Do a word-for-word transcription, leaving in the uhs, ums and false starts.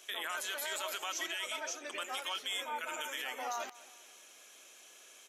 यहाँ से जब सीओ साहब से बात हो जाएगी तो बंद की कॉल भी खत्म कर दी जाएगी।